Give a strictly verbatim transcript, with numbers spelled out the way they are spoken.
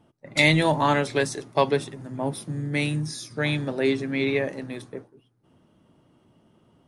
The annual honors list is published in the most mainstream Malaysian media and newspapers.